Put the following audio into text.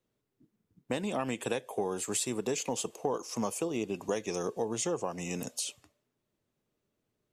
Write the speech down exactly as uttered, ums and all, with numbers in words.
Many Army Cadet Corps receive additional support from affiliated Regular or Reserve Army units.